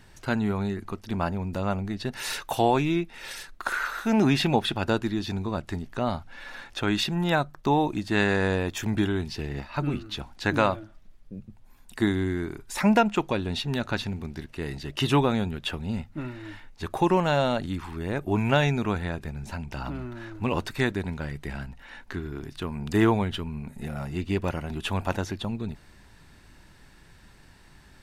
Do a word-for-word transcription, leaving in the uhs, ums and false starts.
비슷한 유형의 것들이 많이 온다고 하는 게 이제 거의 큰 의심 없이 받아들여지는 것 같으니까 저희 심리학도 이제 준비를 이제 하고 음. 있죠. 제가 네. 그 상담 쪽 관련 심리학 하시는 분들께 이제 기조 강연 요청이 음. 이제 코로나 이후에 온라인으로 해야 되는 상담을 음. 어떻게 해야 되는가에 대한 그 좀 내용을 좀 얘기해봐라라는 요청을 받았을 정도니까.